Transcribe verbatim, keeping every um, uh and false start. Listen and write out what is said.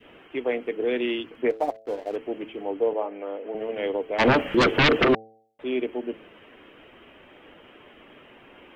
perspectiva integrării de facto a Republicii Moldova în Uniunea Europeană. Efortul Republicii